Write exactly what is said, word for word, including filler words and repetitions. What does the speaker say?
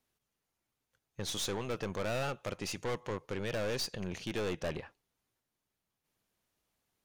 En su segunda temporada participó por primera vez en el Giro de Italia.